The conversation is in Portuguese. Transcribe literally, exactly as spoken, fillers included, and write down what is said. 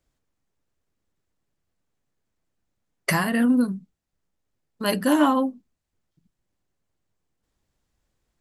Caramba, legal.